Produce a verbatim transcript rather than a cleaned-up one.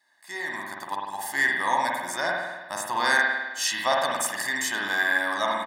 כתבות פרופיל ועומק וזה, אז אתה רואה שבעת המצליחים של עולם